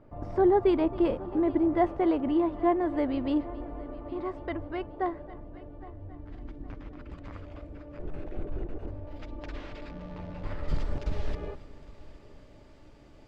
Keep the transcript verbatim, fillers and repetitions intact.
Solo diré que me brindaste alegría y ganas de vivir. Eras perfecta.